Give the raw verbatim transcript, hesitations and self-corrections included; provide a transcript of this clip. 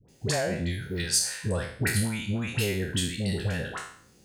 What we do is, like, we, we cater to the independent